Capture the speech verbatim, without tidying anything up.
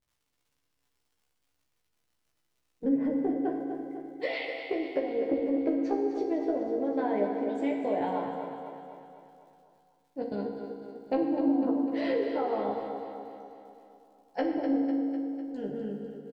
그러니까 근데 또 처음이면서 얼마나 옆으로 살 거야. 응. 어. 응, 응.